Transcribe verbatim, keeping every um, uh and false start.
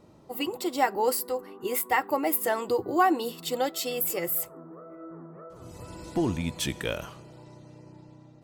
vinte de agosto está começando o Amirte Notícias. Política.